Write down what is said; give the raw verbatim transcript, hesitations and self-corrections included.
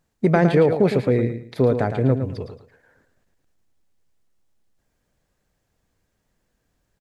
一般只有护士会做打针的工作。